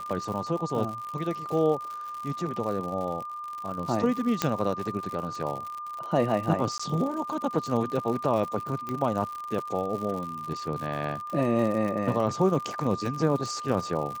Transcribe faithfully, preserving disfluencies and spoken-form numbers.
ぱりそのそれこそ時々こう YouTube とかでもあのストリートミュージシャンの方が出てくる時あるんですよ。はいはいはい。やっぱその方たちのやっぱ歌はやっぱ比較的うまいなってやっぱ思うんですよね。えー、だからそういうの聞くの全然私好きなんですよ。